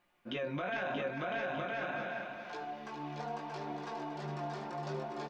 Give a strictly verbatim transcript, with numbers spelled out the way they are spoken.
Gen bara, gen bara, bara.